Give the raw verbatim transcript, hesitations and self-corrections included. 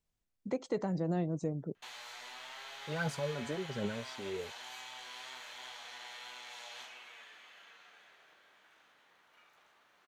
できてたんじゃないの全部。いや、そんな全部じゃないし、